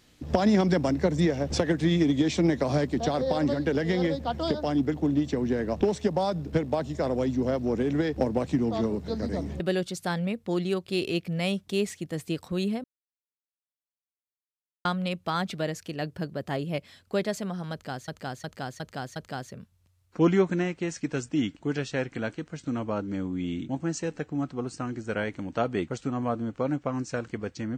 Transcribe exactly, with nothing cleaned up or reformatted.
पानी हमने बंद कर दिया है। सेक्रेटरी इरिगेशन ने कहा है कि चार पाँच घंटे लगेंगे कि पानी बिल्कुल नीचे हो जाएगा, तो उसके बाद फिर बाकी कार्रवाई जो है वो रेलवे और बाकी लोग जो है करेंगे। बलूचिस्तान में पोलियो के एक नए केस की तस्दीक हुई है। हमने पाँच बरस के लगभग बताई है। क्वेटा से मोहम्मद कासद कासद कासद कासद कासिम। पोलियो के नए केस की तस्दीक क्वेटा शहर के इलाके पश्तूनाबाद में हुई। महकमे सेहत हुकूमत बलूचिस्तान के जराये के मुताबिक पश्तूनाबाद में पौने पाँच साल के बच्चे में